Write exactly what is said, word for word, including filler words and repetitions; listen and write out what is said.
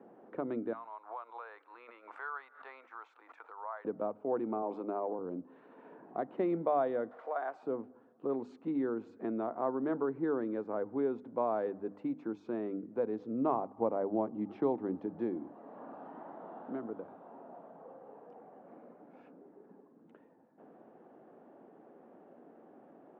coming down on one leg, leaning very dangerously to the right, about forty miles an hour. And I came by a class of little skiers, and I remember hearing as I whizzed by the teacher saying, "That is not what I want you children to do." Remember that.